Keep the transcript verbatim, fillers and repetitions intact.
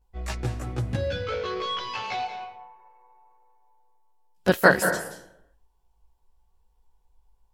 But first,